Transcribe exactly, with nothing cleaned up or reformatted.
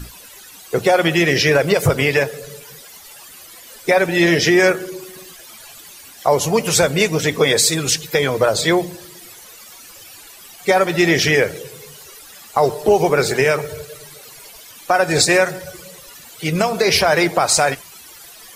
Eu quero me dirigir à minha família, quero me dirigir aos muitos amigos e conhecidos que tenho no Brasil, quero me dirigir ao povo brasileiro para dizer que não deixarei passar